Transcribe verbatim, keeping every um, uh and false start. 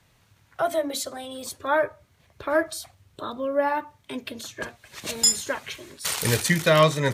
Other miscellaneous part, parts, bubble wrap, and construct and instructions. In the two thousand